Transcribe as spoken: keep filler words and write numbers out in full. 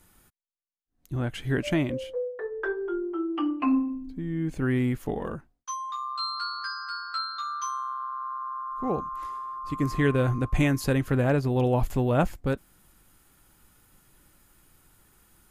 You'll actually hear it change. Two, three, four. Cool. So you can hear the, the pan setting for that is a little off to the left, but